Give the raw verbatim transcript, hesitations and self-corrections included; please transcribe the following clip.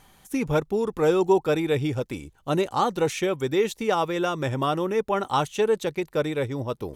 થી ભરપૂર પ્રયોગો કરી રહી હતી અને આ દૃશ્ય વિદેશથી આવેલા મહેમાનોને પણ આશ્ચર્યચકિત કરી રહ્યું હતું.